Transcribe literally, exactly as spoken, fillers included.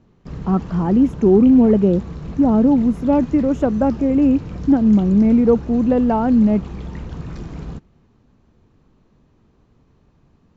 ಆ ಖಾಲಿ store room ಒಳಗೆ ಯಾರೋ ಉಸಿರಾಡ್ತಿರೋ ಶಬ್ದ ಕೇಳಿ ನನ್ನ ಮೈ ಮೇಲಿರೋ ಕೂದಲೆಲ್ಲ ನೆಟ್